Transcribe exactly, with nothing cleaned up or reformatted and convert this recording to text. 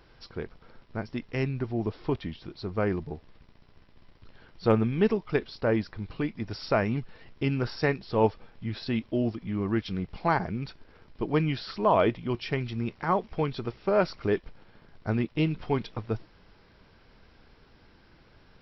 clip. That's the end of all the footage that's available. So the middle clip stays completely the same in the sense of you see all that you originally planned, but when you slide, you're changing the out point of the first clip and the in point of the